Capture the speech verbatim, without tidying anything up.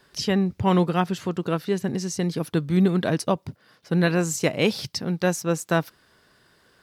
pornografisch fotografierst, dann ist es ja nicht auf der Bühne und als ob, sondern das ist ja echt und das, was da